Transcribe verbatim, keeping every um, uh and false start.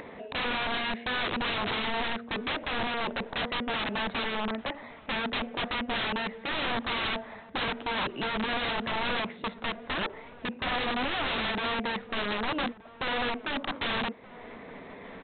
వేసుకుంటే కొంచెం ఎక్కువసేపు మగ్గించాలన్నమాట. ఎంత ఎక్కువసేపు మగ్గిస్తే ఇంకా మనకి ఈజీగా ఉంటుంది నెక్స్ట్ స్టెప్. ఇప్పుడు నేను రెడీ చేసుకోవాలి. నేనైతే ఒక